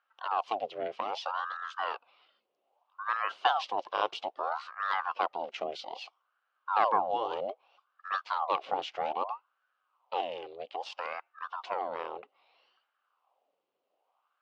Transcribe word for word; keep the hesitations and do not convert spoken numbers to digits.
And I think it's worth mentioning is that when faced with obstacles, you have a couple of choices. Number one, you can get frustrated, and we can stop, we can turn around.